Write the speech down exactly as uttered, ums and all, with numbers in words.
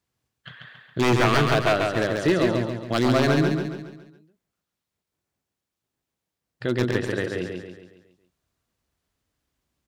Les daban patadas, creo, ¿sí? ¿O, o alguien va ganando? Creo que tres tres, sí.